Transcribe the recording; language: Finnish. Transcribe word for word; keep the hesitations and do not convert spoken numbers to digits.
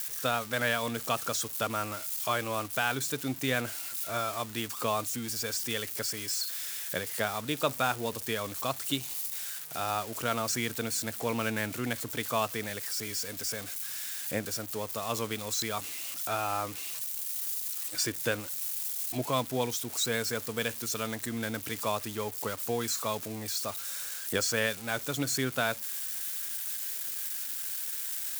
että Venäjä on nyt katkaissut tämän ainoan päällystetyn tien ää, Avdiivkaan fyysisesti, eli siis eli Avdiivkan päähuoltotie on nyt katki. Ää, Ukraina on siirtänyt sinne kolmannen rynnäkköprikaatin, eli siis entisen, entisen tuota Azovin osia. Ää, sitten mukaan puolustukseen sieltä on vedetty sata kymmenen prikaatin joukkoja pois kaupungista, ja se näyttäisi nyt siltä, että